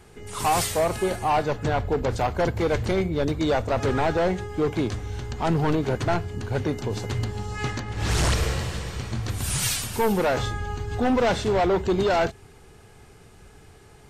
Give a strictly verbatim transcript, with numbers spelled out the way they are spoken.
खास तौर पे आज अपने आप को बचा करके रखें, यानी कि यात्रा पे ना जाएं, क्योंकि अनहोनी घटना घटित हो सकती है। कुंभ राशि, कुंभ राशि वालों के लिए आज